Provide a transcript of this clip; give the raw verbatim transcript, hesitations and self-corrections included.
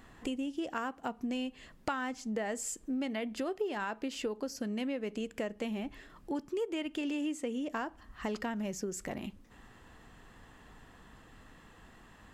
थी कि आप अपने पाँच दस मिनट जो भी आप इस शो को सुनने में व्यतीत करते हैं उतनी देर के लिए ही सही आप हल्का महसूस करें।